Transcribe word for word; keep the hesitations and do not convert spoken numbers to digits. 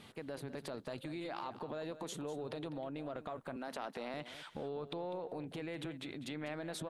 के दस बजे तक चलता है, क्योंकि आपको पता है जो कुछ लोग होते हैं जो मॉर्निंग वर्कआउट करना चाहते हैं वो तो उनके लिए जो जिम है, मैंने सुबह